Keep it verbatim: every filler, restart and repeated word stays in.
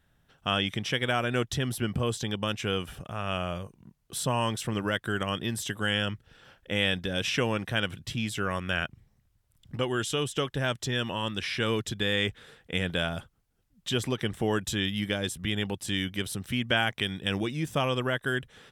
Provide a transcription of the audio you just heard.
Uh, you can check it out. I know Tim's been posting a bunch of uh, songs from the record on Instagram and uh, showing kind of a teaser on that. But we're so stoked to have Tim on the show today, and uh, just looking forward to you guys being able to give some feedback and, and what you thought of the record.